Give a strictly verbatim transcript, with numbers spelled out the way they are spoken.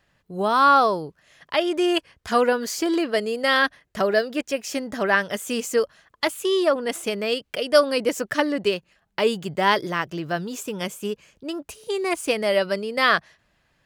ꯋꯥꯎ, ꯑꯩꯗꯤ ꯊꯧꯔꯝ ꯁꯤꯜꯂꯤꯕꯅꯤꯅ ꯊꯧꯔꯝꯒꯤ ꯆꯦꯛꯁꯤꯟ ꯊꯧꯔꯥꯡ ꯑꯁꯤꯁꯨ ꯑꯁꯤ ꯌꯧꯅ ꯁꯦꯟꯅꯩ ꯀꯩꯗꯧꯉꯩꯗꯁꯨ ꯈꯜꯂꯨꯗꯦ! ꯑꯩꯒꯤꯗ ꯂꯥꯛꯂꯤꯕ ꯃꯤꯁꯤꯡ ꯑꯁꯤ ꯅꯤꯡꯊꯤꯅ ꯁꯦꯟꯅꯔꯕꯅꯤꯅ